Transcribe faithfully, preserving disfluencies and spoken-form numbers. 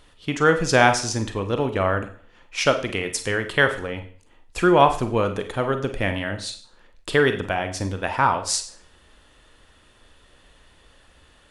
He drove his asses into a little yard, shut the gates very carefully, threw off the wood that covered the panniers, carried the bags into the house,